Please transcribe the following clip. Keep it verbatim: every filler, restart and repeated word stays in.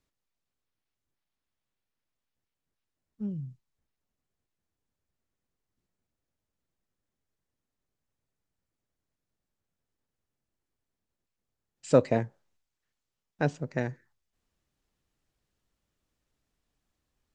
Hmm. It's okay. That's okay.